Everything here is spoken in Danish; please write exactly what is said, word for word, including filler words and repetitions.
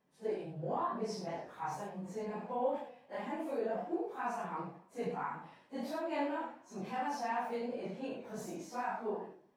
Så det er en mor, hvis mand presser hende til en abort, da han føler, at hun presser ham til et barn. Det er tunge emner, som kan være svære at finde et helt præcist svar på.